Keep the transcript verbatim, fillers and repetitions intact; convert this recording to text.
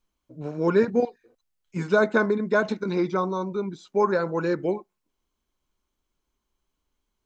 Voleybol izlerken benim gerçekten heyecanlandığım bir spor yani voleybol.